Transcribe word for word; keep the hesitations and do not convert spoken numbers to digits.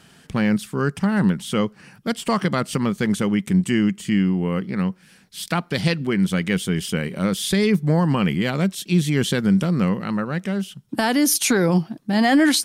plans for retirement. So let's talk about some of the things that we can do to, uh, you know, stop the headwinds, I guess they say. Uh, save more money. Yeah, that's easier said than done, though. Am I right, guys? That is true. And under